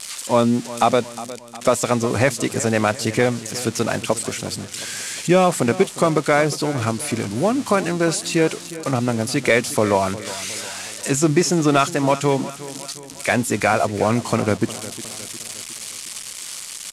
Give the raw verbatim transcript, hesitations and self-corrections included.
Und, aber was daran so heftig ist an dem Artikel, es wird so in einen Topf geschmissen. Ja, von der Bitcoin-Begeisterung haben viele in OneCoin investiert und haben dann ganz viel Geld verloren. Ist so ein bisschen so nach dem Motto, ganz egal ob OneCoin oder Bitcoin.